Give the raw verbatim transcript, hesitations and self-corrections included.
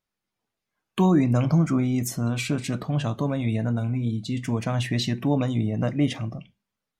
多语能通主义一词是指通晓多门语言的能力以及主张学习多门语言的立场等。